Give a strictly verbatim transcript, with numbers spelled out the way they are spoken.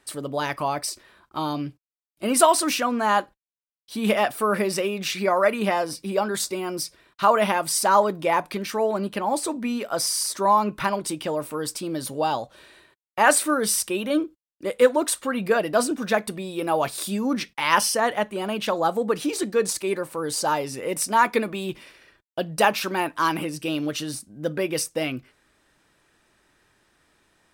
for the Blackhawks. Um, and he's also shown that he had, for his age, he already has, he understands how to have solid gap control, and he can also be a strong penalty killer for his team as well. As for his skating, it looks pretty good. It doesn't project to be, you know, a huge asset at the N H L level, but he's a good skater for his size. It's not going to be a detriment on his game, which is the biggest thing.